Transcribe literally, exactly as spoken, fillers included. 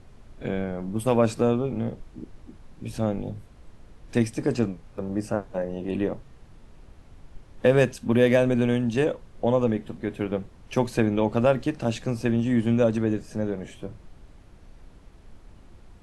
Ee, bu savaşlarda ne? Bir saniye. Teksti kaçırdım. Bir saniye geliyor. Evet, buraya gelmeden önce ona da mektup götürdüm. Çok sevindi o kadar ki taşkın sevinci yüzünde acı belirtisine dönüştü.